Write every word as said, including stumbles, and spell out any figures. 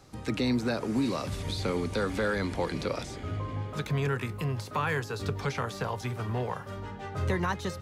the games that we love, so they're very important to us. The community inspires us to push ourselves even more. They're not just